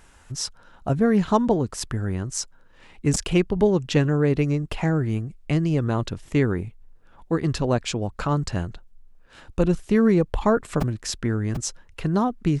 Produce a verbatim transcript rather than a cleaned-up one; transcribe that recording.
a very humble experience, is capable of generating and carrying any amount of theory or intellectual content. But a theory apart from an experience cannot be